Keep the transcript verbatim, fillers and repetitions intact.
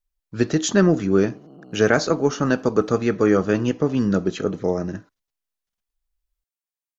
Wytyczne mówiły, że raz ogłoszone pogotowie bojowe nie powinno być odwołane